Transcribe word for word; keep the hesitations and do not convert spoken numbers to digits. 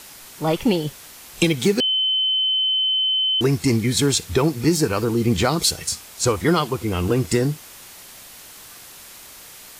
Like me. In a given LinkedIn users don't visit other leading job sites. So if you're not looking on LinkedIn,